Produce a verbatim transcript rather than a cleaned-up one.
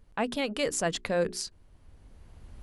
I can't get such coats.